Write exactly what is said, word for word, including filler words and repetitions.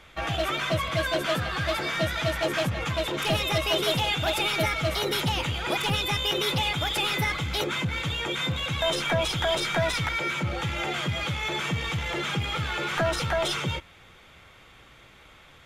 Push, push.